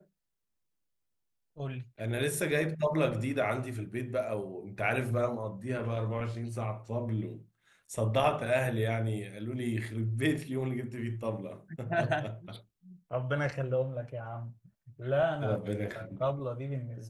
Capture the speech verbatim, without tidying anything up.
قول لي. انا لسه جايب طبلة جديدة عندي في البيت بقى، وانت عارف بقى مقضيها بقى اربعة وعشرين ساعة طبل. صدعت اهلي يعني، قالوا لي يخرب بيت اليوم اللي جبت فيه الطبلة. ربنا يخليهم لك يا عم. لا انا ربنا يخليك. الطبلة دي بالنسبة